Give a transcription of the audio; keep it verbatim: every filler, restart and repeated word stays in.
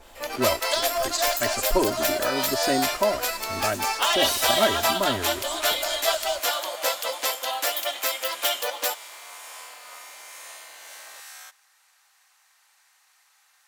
Well, I suppose we are of the same calling, and I must say that I admire you.